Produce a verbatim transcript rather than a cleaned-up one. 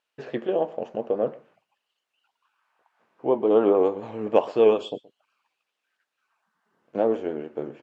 Triplé, hein, franchement pas mal. Ouais, bah là, le, le Barça, là, sont- ah ouais, j'ai j'ai pas vu.